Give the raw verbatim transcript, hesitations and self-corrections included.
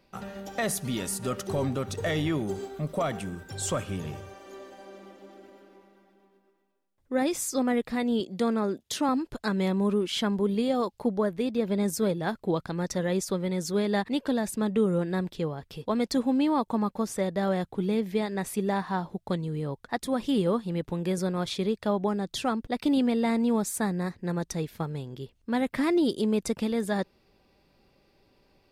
s b s dot com dot a u mkwaju Swahili. Rais wa Marekani Donald Trump ameamuru shambulio kubwa dhidi ya Venezuela kuwakamata rais wa Venezuela Nicolas Maduro na mke wake. Wametuhumiwa kwa makosa ya dawa ya kulevya na silaha huko New York. Hatua hiyo imepongezwa na washirika wa bwana Trump, lakini imelaaniwa sana na mataifa mengi. Marekani imetekeleza